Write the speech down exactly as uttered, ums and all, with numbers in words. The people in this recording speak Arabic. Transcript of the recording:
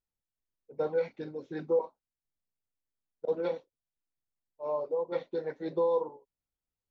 ده بيحكي إن في دور. ده بيحكي آه ده بيحكي إن في دور